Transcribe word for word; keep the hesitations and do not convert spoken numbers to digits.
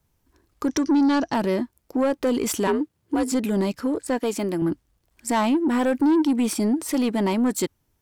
कुतुब मीनार आरो कुवत अल-इस्लाम मस्जिद लुनायखौ जागायजेनदोंमोन, जाय भारतनि गिबिसिन सोलिबोनाय मस्जिद।